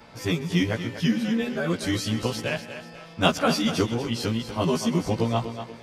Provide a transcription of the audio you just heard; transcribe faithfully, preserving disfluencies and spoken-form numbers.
せんきゅうひゃくきゅうじゅうねんだいを中心として、懐かしい曲を一緒に楽しむことが